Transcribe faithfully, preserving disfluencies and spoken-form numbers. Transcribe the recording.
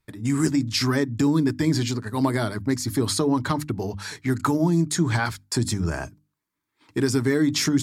you really dread doing the things that you're like, oh my God, it makes you feel so uncomfortable, you're going to have to do that. It is a very true